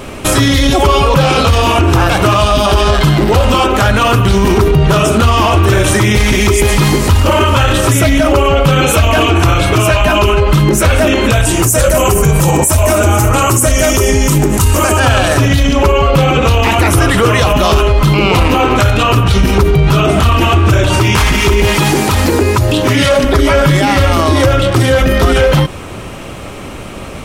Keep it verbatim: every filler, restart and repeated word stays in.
See what the Lord has done. What God cannot do does not exist. Come and see what the Lord has done. Let Him bless you, save us for all around me. Come and see what the Lord I can see the glory of God. What God cannot do does not exist. Yeah, yeah, yeah, yeah, yeah.